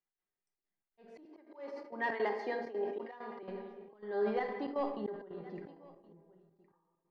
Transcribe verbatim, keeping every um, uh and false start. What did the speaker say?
Existe, pues, una relación significante con lo didáctico y lo político.